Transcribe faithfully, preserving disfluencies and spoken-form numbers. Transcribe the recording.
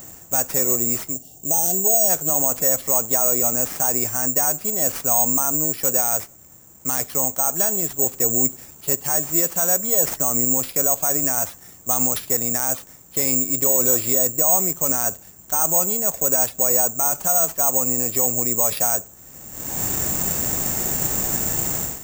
و تروریسم و انواع اقدامات افراط‌گرایانه صریحاً در دین اسلام ممنوع شده است. مکرون قبلا نیز گفته بود که تجزیه طلبی اسلامی مشکل آفرین است و مشکل این است که این ایدئولوژی ادعا می کند قوانین خودش باید برتر از قوانین جمهوری باشد.